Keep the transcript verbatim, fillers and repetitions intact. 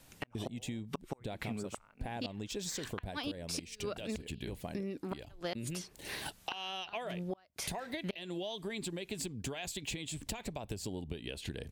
Is it YouTube dot com slash Pat Unleashed? Just search for Pat Gray Unleashed. That's what you do. You'll find it. Yeah. Mm-hmm. Uh, all right. What? Target and Walgreens are making some drastic changes. We talked about this a little bit yesterday.